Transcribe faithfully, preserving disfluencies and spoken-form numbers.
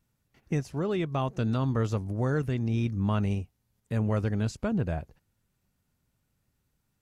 It's really about the numbers of where they need money and where they're going to spend it at.